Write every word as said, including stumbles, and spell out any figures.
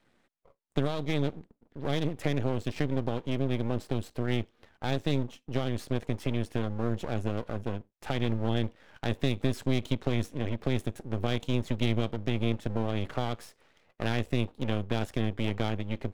the route being Ryan Tannehill is distributing the ball evenly amongst those three. I think Jonnu Smith continues to emerge as a as a tight end one. I think this week he plays, you know, he plays the, the Vikings, who gave up a big game to Mo Alley Cox, and I think, you know, that's going to be a guy that you can